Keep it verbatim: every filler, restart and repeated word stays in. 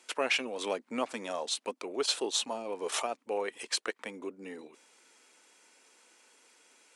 expression was like nothing else but the wistful smile of a fat boy expecting good news.